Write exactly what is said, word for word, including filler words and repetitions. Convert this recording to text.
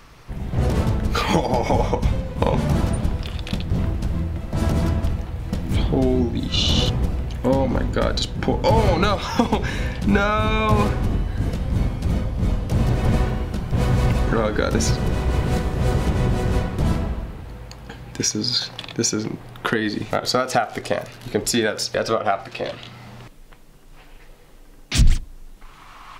Holy sh! Oh my god, just pour. Oh no! No! Oh god, this is. This is. This isn't crazy. Alright, so that's half the can. You can see that's that's about half the can.